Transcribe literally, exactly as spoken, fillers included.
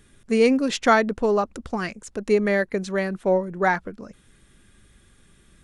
The English tried to pull up the planks, but the Americans ran forward rapidly.